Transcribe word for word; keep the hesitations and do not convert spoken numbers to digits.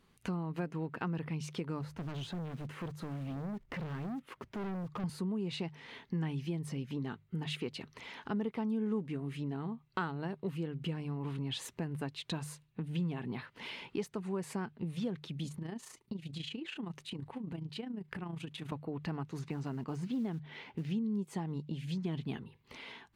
To według amerykańskiego Stowarzyszenia Wytwórców Win kraj, w którym konsumuje się najwięcej wina na świecie. Amerykanie lubią wino, ale uwielbiają również spędzać czas w winiarniach. Jest to w U S A wielki biznes i w dzisiejszym odcinku będziemy krążyć wokół tematu związanego z winem, winnicami i winiarniami.